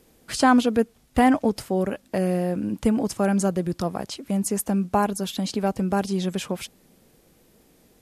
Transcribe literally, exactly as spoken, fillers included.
chciałam, żeby ten utwór, tym utworem zadebiutować, więc jestem bardzo szczęśliwa, tym bardziej, że wyszło